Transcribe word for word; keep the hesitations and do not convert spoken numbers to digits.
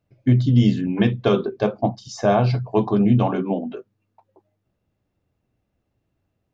utilise une méthode d'apprentissage reconnue dans le monde.